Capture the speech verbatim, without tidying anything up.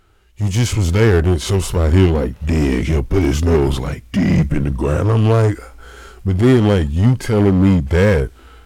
you just was there. Then some spot he'll like dig. He'll put his nose like deep in the ground. I'm like, but then like you telling me that